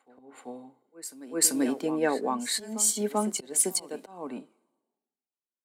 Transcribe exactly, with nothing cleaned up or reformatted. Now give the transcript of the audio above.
佛为什么为什么一定要往生西方极乐世界的道理？